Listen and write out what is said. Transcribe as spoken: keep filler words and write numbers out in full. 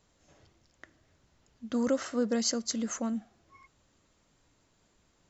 дуров выбросил телефон